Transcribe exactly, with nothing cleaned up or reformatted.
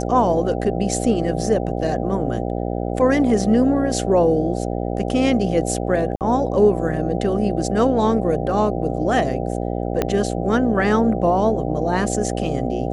all that could be seen of Zip at that moment, for in his numerous rolls the candy had spread all over him until he was no longer a dog with legs, but just one round ball of molasses candy.